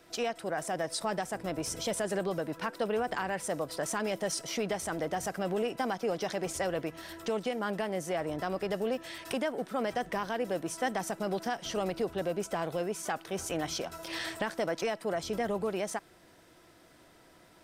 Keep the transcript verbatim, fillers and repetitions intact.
ჭიათურა, სადაც სხვა დასაქმების შესაძლებლობები ფაქტობრივად არ არსებობს და სამი ათას შვიდასამდე დასაქმებული და მათი ოჯახების წევრები ჯორჯიან მანგანეზე არიან დამოკიდებული, კიდევ უფრო მეტად გაღარიბების და დასაქმებულთა შრომითი უფლებების დარღვევის საფრთხის წინაშეა. რა ხდება ჭიათურაში და როგორია